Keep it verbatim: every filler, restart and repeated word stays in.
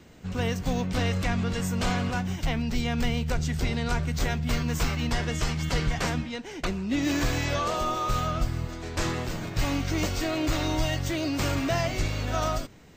Plays, ball plays, gamble, it's a limelight. M D M A got you feeling like a champion. The city never sleeps, take an Ambien in New York. Concrete jungle where dreams are made of.